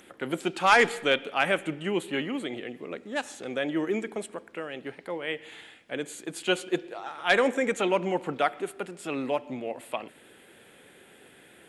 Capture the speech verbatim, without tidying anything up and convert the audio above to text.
Okay, with the types that I have deduced you're using here, and you go like, yes, and then you're in the constructor and you hack away, and it's, it's just, it, I don't think it's a lot more productive, but it's a lot more fun.